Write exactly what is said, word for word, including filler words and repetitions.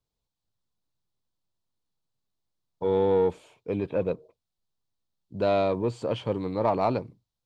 اوف، قلة ادب. ده بص اشهر من نار على العلم.